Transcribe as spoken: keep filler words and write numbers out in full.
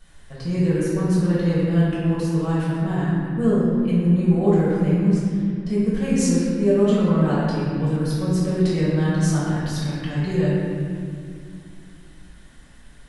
But here the responsibility of man towards the life of man will, in the new order of things, take the place of theological morality or the responsibility of man to some abstract idea.